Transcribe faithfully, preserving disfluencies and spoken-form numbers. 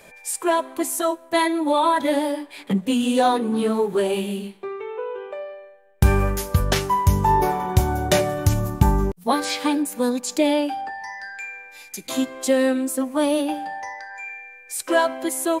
Scrub with soap and water and be on your way. Wash hands well each day to keep germs away. Scrub with soap